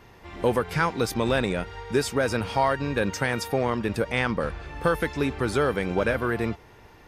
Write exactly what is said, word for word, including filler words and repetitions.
Over countless millennia, this resin hardened and transformed into amber, perfectly preserving whatever it in